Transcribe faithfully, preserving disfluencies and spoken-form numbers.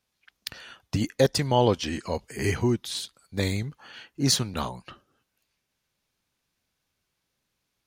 The etymology of Ehud's name is unknown.